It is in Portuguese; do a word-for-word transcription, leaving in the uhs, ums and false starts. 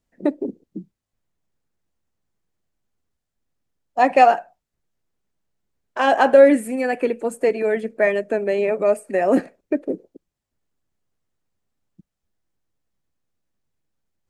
Aquela, a, a dorzinha naquele posterior de perna também, eu gosto dela.